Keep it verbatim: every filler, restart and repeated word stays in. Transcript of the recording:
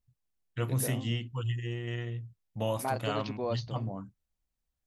para eu Legal. conseguir correr Boston, que é Maratona a de mais Boston. famosa.